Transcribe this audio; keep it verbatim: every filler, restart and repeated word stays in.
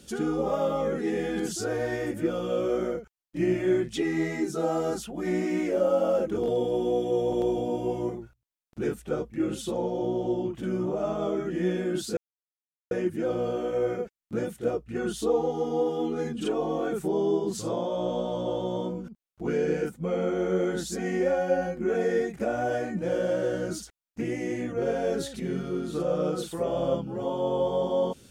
to our dear Savior, dear Jesus, we adore. Lift up your soul to our dear Savior. Lift up your soul in joyful song. With mercy and great kindness, He rescues us from wrong.